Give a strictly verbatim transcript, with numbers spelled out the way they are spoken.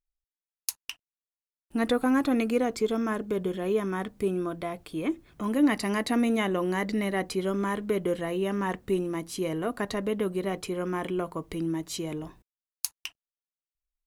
Ng'ato ka ng'ato nigi ratiro mar bedo raia mar piny modakie. Onge ng'ato ang'ata minyalo ng'adne ratiro mar bedo raia mar piny machielo kata bedo gi ratiro mar loko piny machielo.